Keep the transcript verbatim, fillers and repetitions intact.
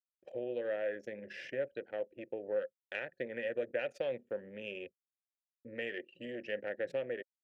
polarizing shift of how people were acting, and it like, that song for me made a huge impact. I saw it made a